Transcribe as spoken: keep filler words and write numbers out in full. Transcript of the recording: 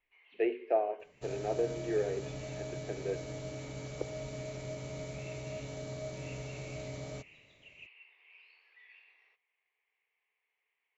Space thought that another meteorite had descended.